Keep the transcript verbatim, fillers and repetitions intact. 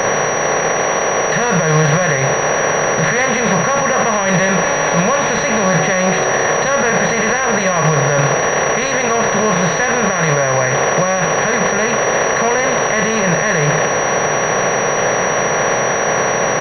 Turbo was ready. The three engines were coupled up behind him, and once the signal had changed, Turbo proceeded out of the yard with them, heaving off towards the Severn Valley Railway, where, hopefully, Colin, Eddie and Ellie